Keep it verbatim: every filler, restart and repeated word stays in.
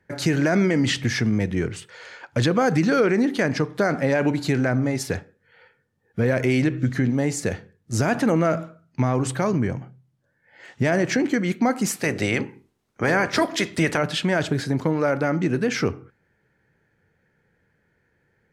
kirlenmemiş düşünme diyoruz. Acaba dili öğrenirken çoktan eğer bu bir kirlenmeyse veya eğilip bükülmeyse zaten ona maruz kalmıyor mu? Yani çünkü yıkmak istediğim veya çok ciddi tartışmaya açmak istediğim konulardan biri de şu.